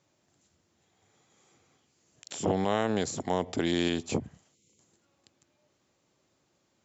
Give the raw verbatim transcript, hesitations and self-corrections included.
цунами смотреть